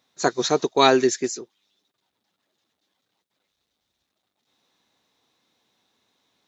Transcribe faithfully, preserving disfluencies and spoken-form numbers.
Zak osatuko ahal dizkizu.